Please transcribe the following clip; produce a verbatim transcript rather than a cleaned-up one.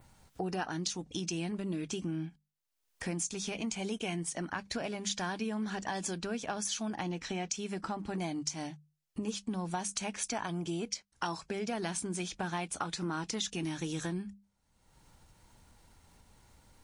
oder Anschubideen benötigen. Künstliche Intelligenz im aktuellen Stadium hat also durchaus schon eine kreative Komponente. Nicht nur was Texte angeht, auch Bilder lassen sich bereits automatisch generieren.